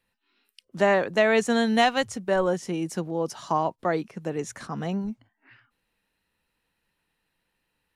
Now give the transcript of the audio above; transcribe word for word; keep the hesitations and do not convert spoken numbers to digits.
there there is an inevitability towards heartbreak that is coming.